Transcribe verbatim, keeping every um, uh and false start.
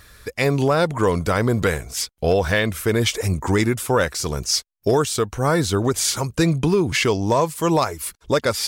And lab-grown diamond bands, all hand-finished and graded for excellence. Or surprise her with something blue she'll love for life, like a